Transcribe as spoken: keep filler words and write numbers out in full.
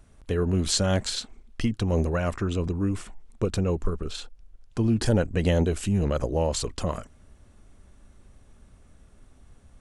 They removed sacks, peeked among the rafters of the roof, but to no purpose. The lieutenant began to fume at the loss of time.